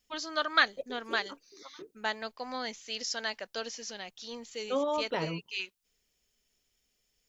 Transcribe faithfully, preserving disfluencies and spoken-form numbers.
Curso normal, normal. Va, no como decir zona catorce, zona quince, No, diecisiete, claro. que